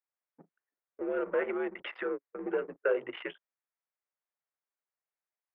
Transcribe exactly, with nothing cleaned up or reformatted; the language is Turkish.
Umarım belki böyle diksiyon birazcık daha iyileşir.